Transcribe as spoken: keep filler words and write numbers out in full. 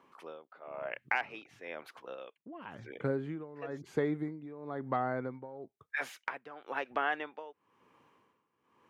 Club card. I hate Sam's Club. Why? Because you don't like saving. You don't like buying in bulk. That's, I don't like buying in bulk.